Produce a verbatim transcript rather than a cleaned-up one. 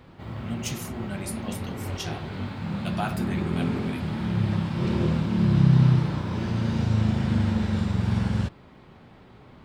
Non ci fu una risposta ufficiale da parte del governo greco.